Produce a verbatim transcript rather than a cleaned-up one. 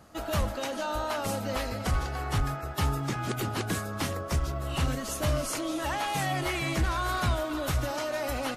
हर सांस में